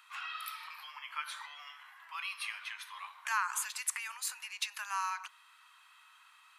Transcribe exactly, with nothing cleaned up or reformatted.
Când comunicați cu părinții acestora. Da, să știți că eu nu sunt dirigentă la...